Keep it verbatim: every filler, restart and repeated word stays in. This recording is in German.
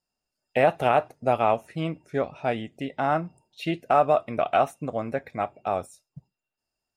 Er trat daraufhin für Haiti an, schied aber in der ersten Runde knapp aus.